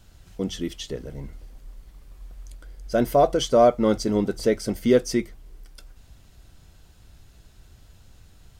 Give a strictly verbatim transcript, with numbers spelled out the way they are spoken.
und Schriftstellerin. Sein Vater starb neunzehnhundertsechsundvierzig